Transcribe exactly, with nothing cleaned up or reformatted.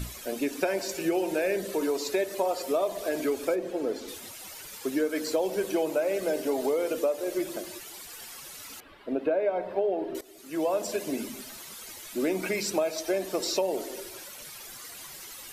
and give thanks to your name for your steadfast love and your faithfulness, for you have exalted your name and your word above everything. On the day I called, you answered me. You increased my strength of soul.